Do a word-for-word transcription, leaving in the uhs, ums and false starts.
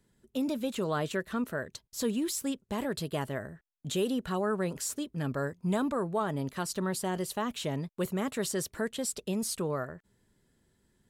Individualize your comfort so you sleep better together. J D Power ranks Sleep Number number one in customer satisfaction with mattresses purchased in-store.